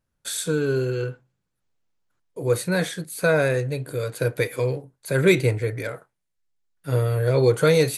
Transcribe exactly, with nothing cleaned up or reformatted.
是我现在是在那个在北欧，在瑞典这边儿。嗯，然后我专业其